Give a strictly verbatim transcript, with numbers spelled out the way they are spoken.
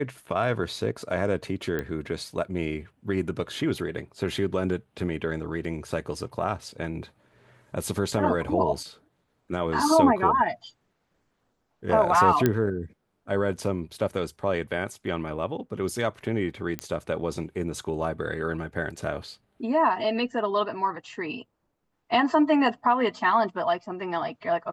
At five or six, I had a teacher who just let me read the books she was reading. So she would lend it to me during the reading cycles of class. And that's the first time I Oh, read cool. Holes. And that was Oh so my cool. gosh. Oh Yeah, so wow. through her, I read some stuff that was probably advanced beyond my level, but it was the opportunity to read stuff that wasn't in the school library or in my parents' house. Yeah, it makes it a little bit more of a treat. And something that's probably a challenge, but like something that like you're like,